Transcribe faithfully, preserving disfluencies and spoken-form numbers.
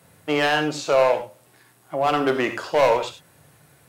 in the end, so I want them to be close.